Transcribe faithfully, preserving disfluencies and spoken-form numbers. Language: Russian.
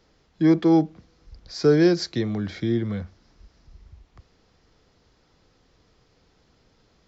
ютуб советские мультфильмы